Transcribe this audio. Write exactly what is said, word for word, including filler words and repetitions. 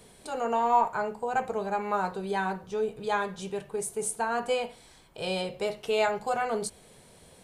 Non ho ancora programmato viaggio, viaggi per quest'estate eh, perché ancora non